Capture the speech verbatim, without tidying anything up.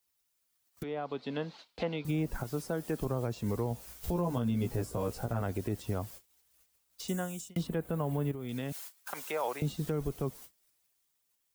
그의 아버지는 패닉이 다섯 살 때 돌아가심으로 홀어머님이 돼서 자라나게 되지요. 신앙이 신실했던 어머니로 인해 함께 어린 시절부터